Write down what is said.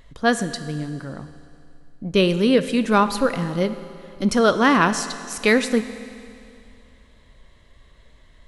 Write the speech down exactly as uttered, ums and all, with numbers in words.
pleasant to the young girl. Daily a few drops were added, until at last, scarcely